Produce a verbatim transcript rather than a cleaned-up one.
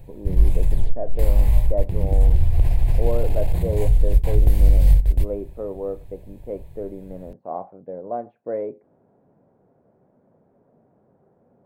leave. They can set their own schedules, or let's say if they're thirty minutes late for work, they can take thirty minutes off of their lunch break.